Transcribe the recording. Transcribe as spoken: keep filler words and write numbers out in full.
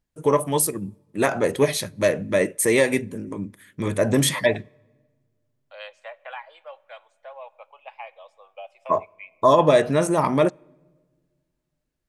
الكوره في مصر لا بقت وحشه، بقت, بقت سيئه جدا، ما ما بتقدمش حاجه. آه، ك- كلعيبه وكمستوى وككل حاجه اصلا بقى في فرق اه. كبير. آه، بقت نازله عماله